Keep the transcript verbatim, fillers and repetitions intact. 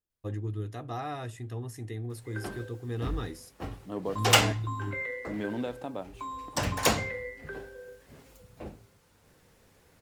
de gordura tá baixo, então assim, tem algumas coisas que eu tô comendo a mais. Eu boto fé. Mas O meu não deve estar baixo.